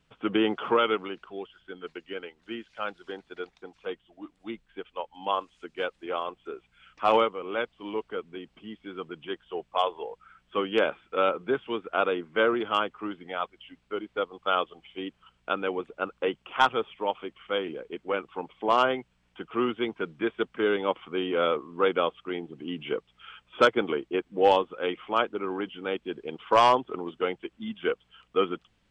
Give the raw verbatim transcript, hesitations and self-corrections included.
To be incredibly cautious in the beginning. These kinds of incidents can take w- weeks, if not months, to get the answers. However, let's look at the pieces of the jigsaw puzzle. So yes, uh, this was at a very high cruising altitude, thirty-seven thousand feet, and there was an, a catastrophic failure. It went from flying to cruising to disappearing off the uh, radar screens of Egypt. Secondly, it was a flight that originated in France and was going to Egypt. Those are